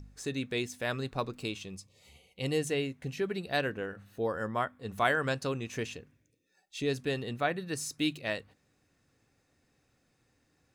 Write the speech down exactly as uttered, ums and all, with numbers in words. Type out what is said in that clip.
City-based family publications and is a contributing editor for Environmental Nutrition. She has been invited to speak at